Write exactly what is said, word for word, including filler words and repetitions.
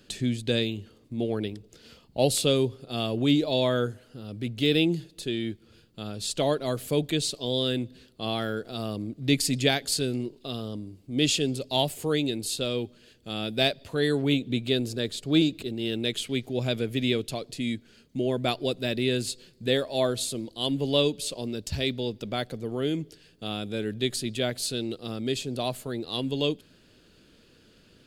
Tuesday morning. Also, uh, we are uh, beginning to uh, start our focus on our um, Dixie Jackson um, missions offering, and so uh, that prayer week begins next week, and then next week we'll have a video talk to you more about what that is. There are some envelopes on the table at the back of the room uh, that are Dixie Jackson uh, missions offering envelopes.